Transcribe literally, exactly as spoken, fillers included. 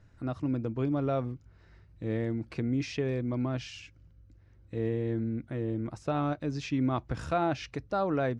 אנחנו מדברים עליו כמי שממש עשה איזושהי מהפכה שקטה אולי